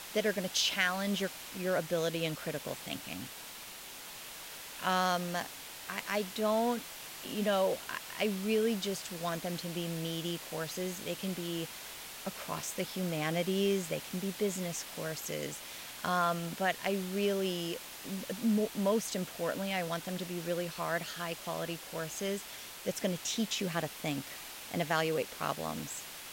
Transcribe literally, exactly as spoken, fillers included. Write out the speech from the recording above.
that are going to challenge your, your ability in critical thinking. Um, I, I don't, you know, I really just want them to be meaty courses. They can be across the humanities, they can be business courses, um, but I really, m- most importantly, I want them to be really hard, high quality courses that's going to teach you how to think and evaluate problems.